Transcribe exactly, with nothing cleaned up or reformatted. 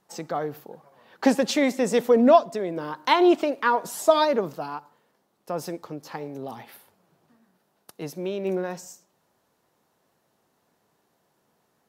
to go for. Because the truth is, if we're not doing that, anything outside of that doesn't contain life. Is meaningless.